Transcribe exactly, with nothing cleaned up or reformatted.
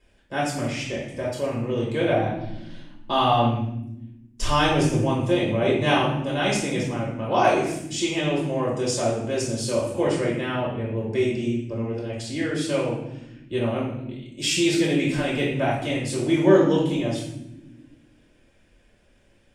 That's my shtick. That's what I'm really good at. Um, time is the one thing, right? Now, the nice thing is my, my wife, she handles more of this side of the business. So, of course, right now we have a little baby, but over the next year or so, you know, I'm, she's going to be kind of getting back in. So we were looking as